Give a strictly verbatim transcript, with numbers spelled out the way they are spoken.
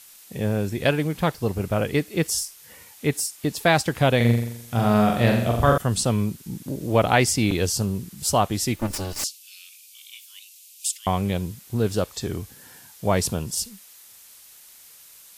Uh, the editing, we've talked a little bit about it. it it's it's it's faster cutting, uh, and apart from some what I see as some sloppy sequences, strong and lives up to Weissman's.